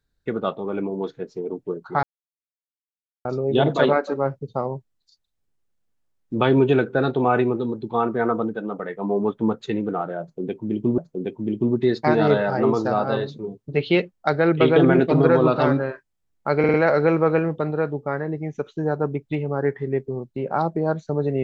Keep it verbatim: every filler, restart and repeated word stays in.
ये बताता हूँ पहले मोमोज कैसे हैं, रुको एक मिनट। खा लो यार एकदम भाई, चबा चबा के खाओ। भाई मुझे लगता है ना तुम्हारी मतलब दुकान पे आना बंद करना पड़ेगा। मोमोज तुम अच्छे नहीं बना रहे आजकल, देखो बिल्कुल भी आजकल देखो बिल्कुल भी टेस्ट नहीं आ अरे रहा है यार, भाई नमक ज्यादा है साहब, इसमें। देखिए अगल ठीक है, बगल में मैंने तुम्हें पंद्रह बोला था। दुकान है। अगल अगल बगल में पंद्रह दुकान है, लेकिन सबसे ज्यादा बिक्री हमारे ठेले पे होती है। आप यार समझ नहीं